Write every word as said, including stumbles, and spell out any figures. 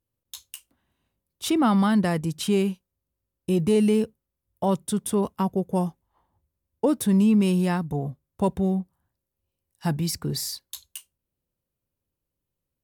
Chimamanda Adichie edele ọtụtụ akwụkwọ, otu n'ime ya bụ Purple Hibiscus.